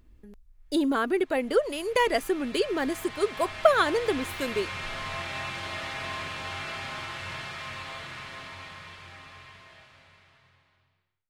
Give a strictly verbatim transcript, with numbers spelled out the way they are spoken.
ఈ మామిడి పండు నిండా రసముండి మనసుకు గొప్ప ఆనందమిస్తుంది.